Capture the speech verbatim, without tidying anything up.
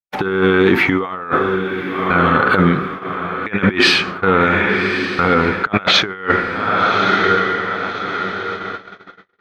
uh, if you are uh, a cannabis uh, uh, connoisseur,